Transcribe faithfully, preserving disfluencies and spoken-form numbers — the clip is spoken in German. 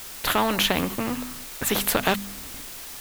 Trauen schenken, sich zu öffnen.